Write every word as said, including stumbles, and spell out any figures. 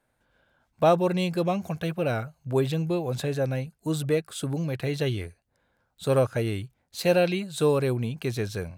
बाबरनि गोबां खन्थाइफोरा बयजोंबो अनसायजानाय उज़्बेक सुबुं मेथाइ जायो, जर'खायै शेराली जो'रेवनि गेजेरजों।